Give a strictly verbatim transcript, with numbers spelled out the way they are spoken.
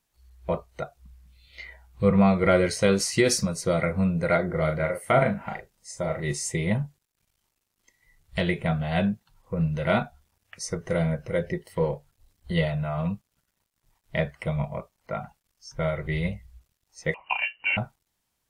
åtta. Hur många grader Celsius motsvarar hundra grader Fahrenheit? Så har vi C är lika med hundra så trehundratrettiotvå genom ett komma åtta. Så har vi sex